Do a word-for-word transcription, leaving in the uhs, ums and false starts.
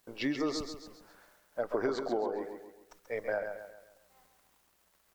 In Jesus and for his glory, amen.